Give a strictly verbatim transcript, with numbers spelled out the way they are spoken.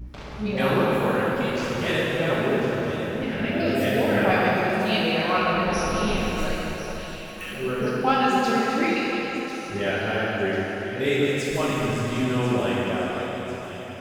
You gotta look for it, you can't just get it, you gotta live to get it, Yeah, maybe and it's more if I went to a candy, I wanted to go ski, and it's like the fun is trick or treating. Yeah, I agree. They it's funny 'cause do you know, like, uh